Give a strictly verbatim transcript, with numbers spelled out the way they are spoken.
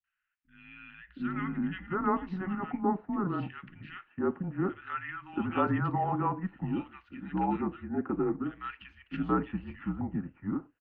Güzel abi, güzel abi, güle güle kullansınlar ben. Şey yapınca, şey yapınca tabii her yere doğalgaz gitmiyor. Doğalgaz gidene kadar da merkezi bir merkezi çözüm gerekiyor.